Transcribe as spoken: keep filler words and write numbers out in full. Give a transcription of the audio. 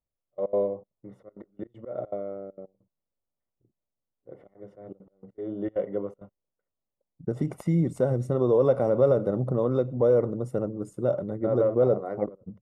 اه بس ما تجيبليش بقى في حاجة سهلة، في ليها إجابة سهلة. ده في كتير سهل، بس انا بدور لك على بلد، انا ممكن اقول لك بايرن مثلا، بس لا انا هجيب لا لك لا لا، بلد أنا عايز حرف. بلد.